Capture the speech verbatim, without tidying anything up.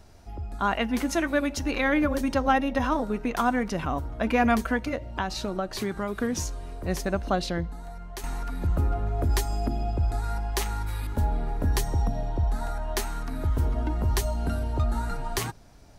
Uh, if we consider moving to the area, we'd be delighted to help. We'd be honored to help. Again, I'm Cricket, Astro Luxury Brokers. It's been a pleasure.